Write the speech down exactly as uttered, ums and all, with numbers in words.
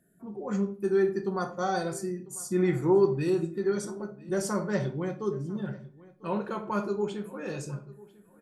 no conjunto, entendeu? Ele tentou matar, ela se, se livrou dele, entendeu? Essa, dessa vergonha todinha. A única parte que eu gostei foi essa.